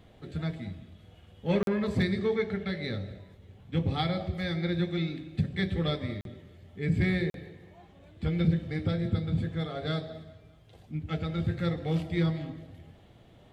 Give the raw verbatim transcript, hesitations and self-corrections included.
रचना की और उन्होंने सैनिकों को इकट्ठा किया जो भारत में अंग्रेजों के छक्के छोड़ा दिए। ऐसे चंद्रशेखर नेताजी चंद्रशेखर आजाद चंद्रशेखर बोस की हम